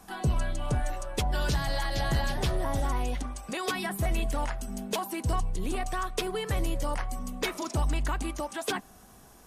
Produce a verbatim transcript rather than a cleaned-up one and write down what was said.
some more, more. No la la la la la la. Me want you send it up, bust it up. Later, me we men it up. Me foot up, me cock it up, just like